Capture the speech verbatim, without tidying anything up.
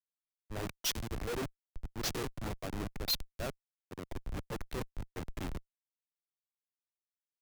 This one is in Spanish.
La ilusión de ver produce una aparente ansiedad, pero con un efecto efectivo.